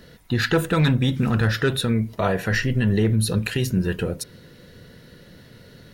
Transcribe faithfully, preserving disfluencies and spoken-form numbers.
Die Stiftungen bieten Unterstützung bei verschiedenen Lebens- und Krisensituationen.